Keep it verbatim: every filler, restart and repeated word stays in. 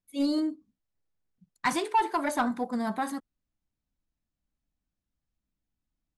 Sim. A gente pode conversar um pouco numa próxima